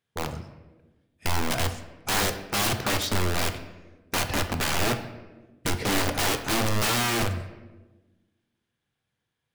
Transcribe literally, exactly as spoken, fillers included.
one. And I, I, I personally like that type of diet because I, I love